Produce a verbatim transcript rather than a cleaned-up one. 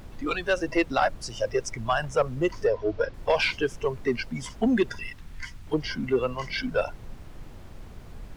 Die Universität Leipzig hat jetzt gemeinsam mit der Robert-Bosch-Stiftung den Spieß umgedreht und Schülerinnen und Schüler